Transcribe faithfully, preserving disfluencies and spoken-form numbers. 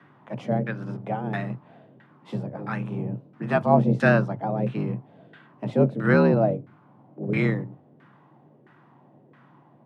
attracted to this guy. She's like, I like you. That's all she says, like, I like you. And she looks really, like, weird.